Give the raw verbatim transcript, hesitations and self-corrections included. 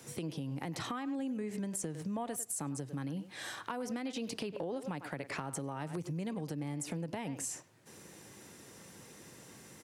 thinking and timely movements of modest sums of money, I was managing to keep all of my credit cards alive with minimal demands from the banks.